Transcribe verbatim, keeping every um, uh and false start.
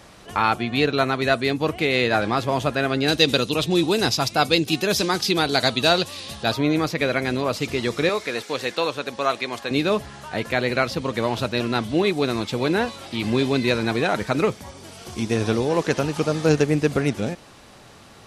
a vivir la Navidad bien, porque además vamos a tener mañana temperaturas muy buenas, hasta veintitrés de máxima en la capital, las mínimas se quedarán en nueve, así que yo creo que después de todo ese temporal que hemos tenido hay que alegrarse porque vamos a tener una muy buena Nochebuena y muy buen día de Navidad, Alejandro. Y desde luego los que están disfrutando desde bien tempranito, ¿eh?